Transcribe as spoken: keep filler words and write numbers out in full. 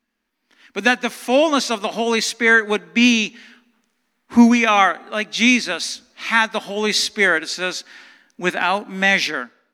But that the fullness of the Holy Spirit would be who we are. Like Jesus had the Holy Spirit, it says, without measure.